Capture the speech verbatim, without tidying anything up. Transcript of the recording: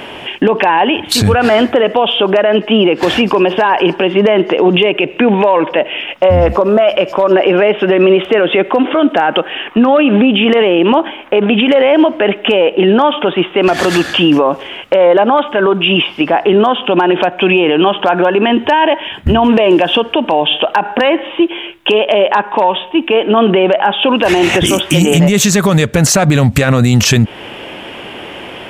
locali, sicuramente sì. Le posso garantire, così come sa il Presidente Ugè, che più volte eh, con me e con il resto del Ministero si è confrontato, noi vigileremo e vigileremo perché il nostro sistema produttivo, eh, la nostra logistica, il nostro manifatturiero, il nostro agroalimentare non venga sottoposto a prezzi che eh, a costi che non deve assolutamente sostenere. In dieci secondi è pensabile un piano di incentivi?